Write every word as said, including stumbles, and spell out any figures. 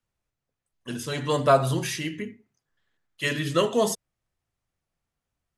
Eles são implantados um chip que eles não conseguem